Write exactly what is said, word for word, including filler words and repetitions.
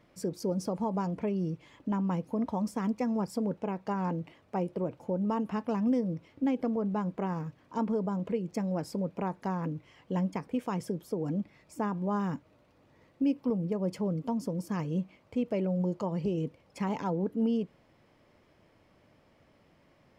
สืบสวนสภ.บางพลีนำหมายค้นของศาลจังหวัดสมุทรปราการไปตรวจค้นบ้านพักหลังหนึ่งในตำบลบางปราอำเภอบางพลีจังหวัดสมุทรปราการหลังจากที่ฝ่ายสืบสวนทราบว่ามีกลุ่มเยาวชนต้องสงสัยที่ไปลงมือก่อเหตุใช้อาวุธมีด